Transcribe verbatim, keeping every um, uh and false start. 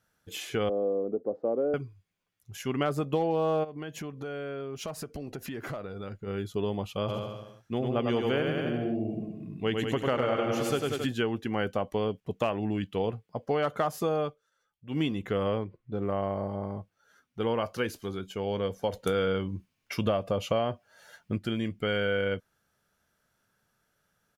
Deci, în deplasare. Și urmează două meciuri de șase puncte fiecare, dacă îi să o luăm așa. Nu? nu la Mioveni, o echipă care a reușit să câștige ultima etapă, total uluitor. Apoi acasă, duminică, de la, de la ora treisprezece, o oră foarte ciudată așa. Întâlnim pe